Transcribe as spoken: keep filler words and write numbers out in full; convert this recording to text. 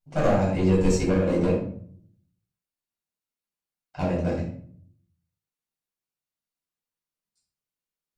para que yo te siga la idea. A ver, dale.